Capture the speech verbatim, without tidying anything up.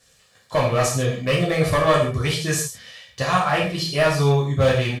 Komm, du hast eine Menge, Menge Follower, du berichtest da eigentlich eher so über den